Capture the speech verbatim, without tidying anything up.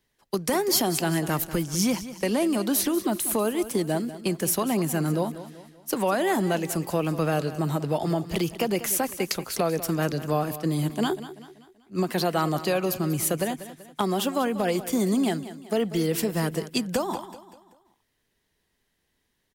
Och den känslan har jag inte haft på jättelänge. Och då slog man att förr i tiden, inte så länge sedan ändå, så var ju det enda liksom kollen på vädret man hade var om man prickade exakt det klockslaget som vädret var efter nyheterna. Man kanske hade annat att göra då så man missade det. Annars så var det bara i tidningen vad det blir för väder idag.